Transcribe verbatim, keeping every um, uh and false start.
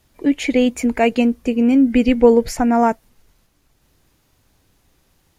үч рейтинг агенттигинин бири болуп саналат.